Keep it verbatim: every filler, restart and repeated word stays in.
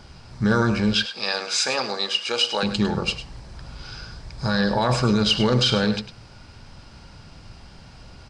marriages and families just like yours. I offer this website